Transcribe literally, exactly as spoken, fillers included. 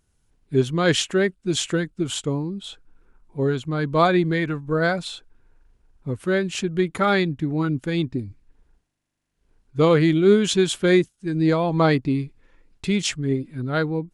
Is my strength the strength of stones, or is my body made of brass? A friend should be kind to one fainting. Though he lose his faith in the Almighty, teach me, and I will